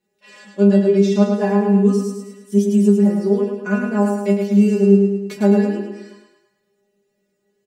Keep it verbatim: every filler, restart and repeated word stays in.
Und da würde ich schon sagen, muss sich diese Person anders erklären können,